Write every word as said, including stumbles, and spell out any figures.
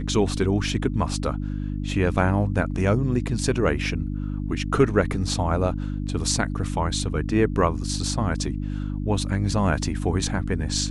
exhausted all she could muster, she avowed that the only consideration which could reconcile her to the sacrifice of her dear brother's society was anxiety for his happiness.